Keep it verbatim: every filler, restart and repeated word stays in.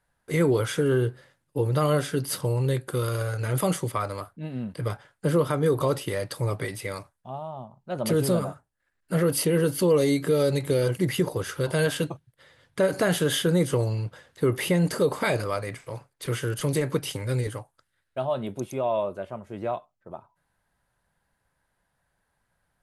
因为我是我们当时是从那个南方出发的嘛，嗯嗯。对吧？那时候还没有高铁通到北京，哦，那怎么就是坐去的呢？那时候其实是坐了一个那个绿皮火车，但是是但但是是那种就是偏特快的吧那种，就是中间不停的那种。然后你不需要在上面睡觉，是吧？